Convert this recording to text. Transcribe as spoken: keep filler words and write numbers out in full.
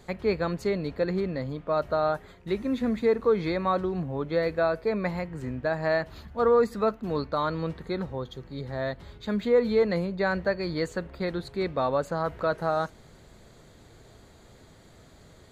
के गम से निकल ही नहीं पाता, लेकिन शमशेर को ये मालूम हो जाएगा कि महक जिंदा है और वो इस वक्त मुल्तान मुंतकिल हो चुकी है। शमशेर ये नहीं जानता कि यह सब खेल उसके बाबा साहब का था।